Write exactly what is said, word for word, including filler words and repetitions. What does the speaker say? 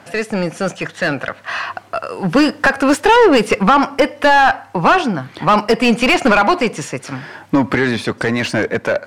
средств медицинских центров. Вы как-то выстраиваете? Вам это важно? Вам это интересно? Вы работаете с этим? Ну, прежде всего, конечно, это